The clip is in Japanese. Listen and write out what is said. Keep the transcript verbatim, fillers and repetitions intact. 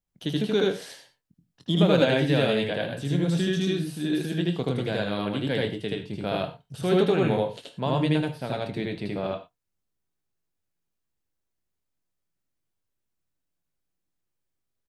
結局、今が大事じゃないみたいな、自分の集中するべきことみたいなのを理解できてるっていうか、そういうところにもまんべんなくつながってくるっていうか、